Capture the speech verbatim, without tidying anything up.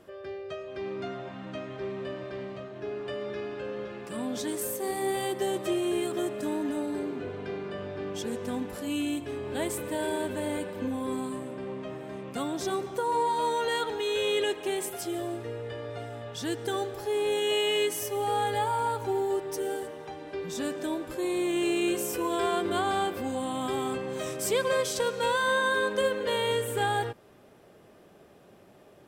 Quand j'essaie de dire ton nom, je t'en prie, reste avec moi. Quand j'entends leurs mille questions, je t'en prie, sois la route. Je t'en prie, sois ma voix sur le chemin de mes attentes.